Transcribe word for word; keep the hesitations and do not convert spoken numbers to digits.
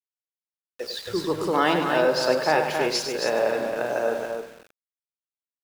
Hugo Klein, a psychiatrist, uh, uh,